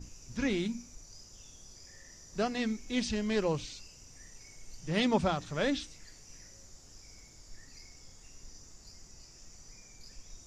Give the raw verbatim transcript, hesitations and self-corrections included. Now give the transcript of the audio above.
drie, dan is inmiddels de hemelvaart geweest.